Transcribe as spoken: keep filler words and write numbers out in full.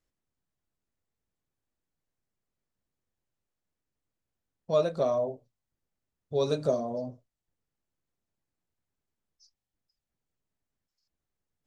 Pô, legal. Pô, legal.